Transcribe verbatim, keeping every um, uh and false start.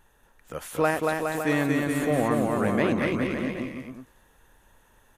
The flat, flat fin form remaining.